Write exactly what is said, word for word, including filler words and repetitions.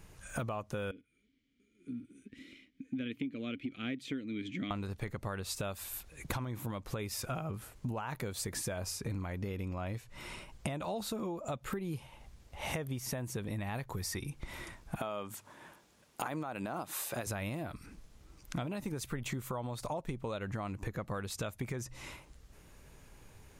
about the that I think a lot of people, I certainly was drawn to the pickup artist stuff coming from a place of lack of success in my dating life, and also a pretty heavy sense of inadequacy, of I'm not enough as I am. I mean, I think that's pretty true for almost all people that are drawn to pickup artist stuff, because